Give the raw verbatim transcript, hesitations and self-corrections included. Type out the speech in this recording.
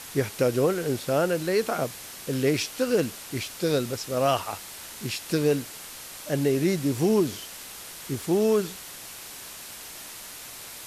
يحتاجون الإنسان اللي يتعب، اللي يشتغل يشتغل بس براحة، يشتغل أنه يريد يفوز يفوز